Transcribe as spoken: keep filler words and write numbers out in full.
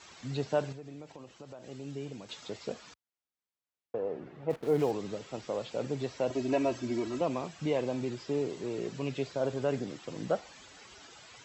cesaret edebilme konusunda ben emin değilim açıkçası. Ee, hep öyle olur zaten savaşlarda. Cesaret edilemez gibi görünür ama bir yerden birisi e, bunu cesaret eder günün sonunda.